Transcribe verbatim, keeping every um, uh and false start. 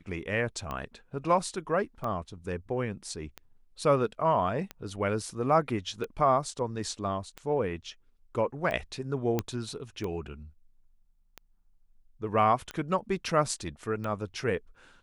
airtight, had lost a great part of their buoyancy, so that I, as well as the luggage that passed on this last voyage, got wet in the waters of Jordan. The raft could not be trusted for another trip,